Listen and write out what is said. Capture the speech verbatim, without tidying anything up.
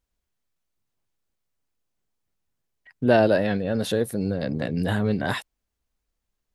لا لا، يعني انا شايف ان إن- انها من